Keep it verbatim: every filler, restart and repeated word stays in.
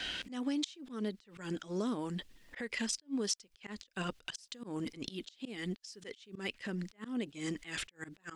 Now when she wanted to run alone, her custom was to catch up a stone in each hand so that she might come down again after a bound.